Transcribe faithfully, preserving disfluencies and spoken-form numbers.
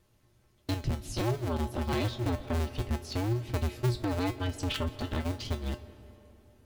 Intention war das Erreichen der Qualifikation für die Fußball-Weltmeisterschaft in Argentinien.